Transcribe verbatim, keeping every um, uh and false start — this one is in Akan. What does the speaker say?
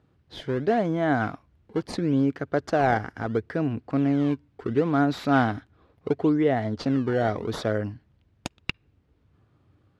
Sradan a otumi kɔpata abakam kwan yi kwadwom ason a okowie a nkyene ber a osuar no.